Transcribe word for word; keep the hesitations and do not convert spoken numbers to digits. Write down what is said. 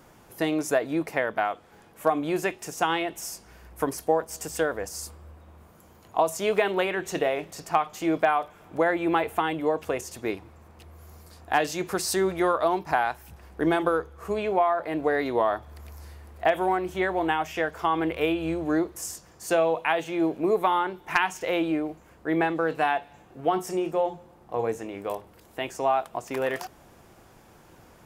things that you care about, from music to science, from sports to service. I'll see you again later today to talk to you about where you might find your place to be. As you pursue your own path, remember who you are and where you are. Everyone here will now share common A U roots, so as you move on past A U, remember that once an eagle, always an eagle. Thanks a lot. I'll see you later.